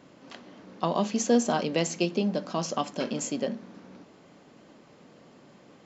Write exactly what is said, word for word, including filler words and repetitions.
our officers are investigating the cause of the incident